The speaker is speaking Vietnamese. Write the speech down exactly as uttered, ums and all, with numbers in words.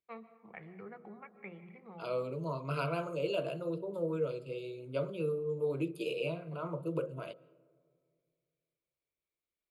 Ừm, bệnh tụi nó cũng mắc tiền thấy ngộ. Ừ, đúng rồi, mà thật ra mình nghĩ là đã nuôi thú nuôi rồi thì giống như nuôi đứa trẻ á, nó mà cứ bệnh hoạn